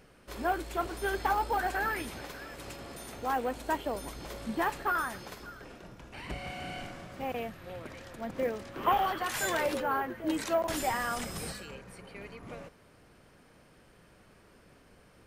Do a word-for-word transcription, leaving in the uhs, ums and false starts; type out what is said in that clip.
No, just jump into the teleporter, hurry! Why, what's special? DEFCON! Hey, went through. Oh, I got the ray gun. He's going down. Initiate security program.